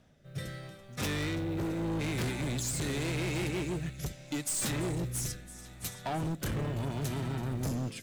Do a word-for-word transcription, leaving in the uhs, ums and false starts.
They say it sits on a country